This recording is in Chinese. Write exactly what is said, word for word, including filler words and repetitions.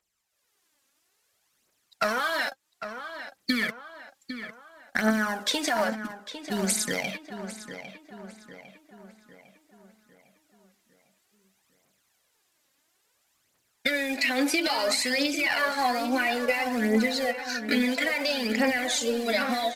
啊啊嗯嗯啊，听起来有意思哎，意思哎，意思哎。嗯，长期保持的一些爱好的话，应该可能就是嗯，看看电影、看看书，然后